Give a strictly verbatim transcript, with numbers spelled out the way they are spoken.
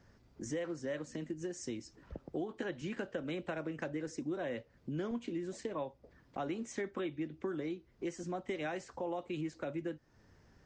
zero zero um um seis. Outra dica também para a brincadeira segura é: não utilize o cerol. Além de ser proibido por lei, esses materiais colocam em risco a vida